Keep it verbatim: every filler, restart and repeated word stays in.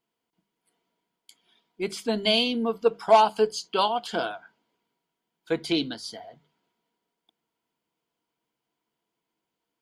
"It's the name of the Prophet's daughter," Fatima said.